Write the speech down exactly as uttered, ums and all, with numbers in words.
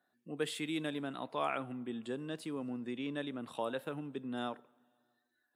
مبشرين لمن أطاعهم بالجنة ومنذرين لمن خالفهم بالنار.